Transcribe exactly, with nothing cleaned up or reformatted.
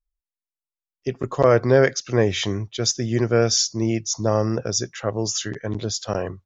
It required no explanation, just the universe needs none as it travels through endless time.